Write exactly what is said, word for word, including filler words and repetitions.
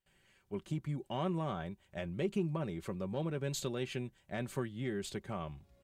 will keep you online and making money from the moment of installation and for years to come.